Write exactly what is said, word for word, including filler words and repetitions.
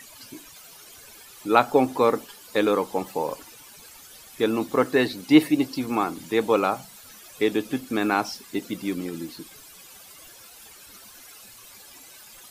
la Concorde et l'Euroconfort. Qu'elle nous protège définitivement d'Ebola et de toute menace épidémiologique.